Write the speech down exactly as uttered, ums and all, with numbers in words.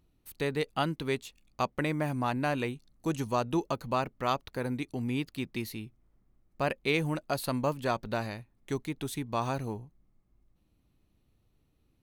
ਹਫ਼ਤੇ ਦੇ ਅੰਤ ਵਿੱਚ ਆਪਣੇ ਮਹਿਮਾਨਾਂ ਲਈ ਕੁੱਝ ਵਾਧੂ ਅਖ਼ਬਾਰ ਪ੍ਰਾਪਤ ਕਰਨ ਦੀ ਉਮੀਦ ਕੀਤੀ ਸੀ, ਪਰ ਇਹ ਹੁਣ ਅਸੰਭਵ ਜਾਪਦਾ ਹੈ ਕਿਉਂਕਿ ਤੁਸੀਂ ਬਾਹਰ ਹੋ।